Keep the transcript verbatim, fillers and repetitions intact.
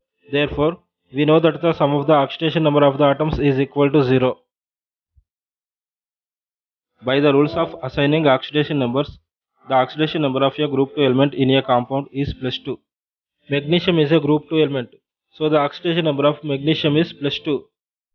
Therefore, we know that the sum of the oxidation number of the atoms is equal to zero. By the rules of assigning oxidation numbers, the oxidation number of a group two element in a compound is plus two. Magnesium is a group two element, so the oxidation number of magnesium is plus two.